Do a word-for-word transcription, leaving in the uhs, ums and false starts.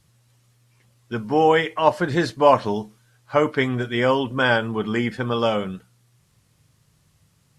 The boy offered his bottle, hoping that the old man would leave him alone.